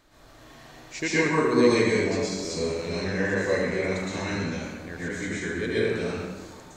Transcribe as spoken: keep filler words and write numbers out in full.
Should work really good once it's uh, done. If I can get enough time in the near future to get it done.